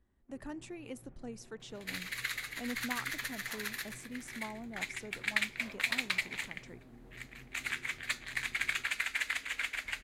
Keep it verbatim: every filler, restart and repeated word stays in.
The country is the place for children, and if not the country, a city small enough so that one can get out into the country.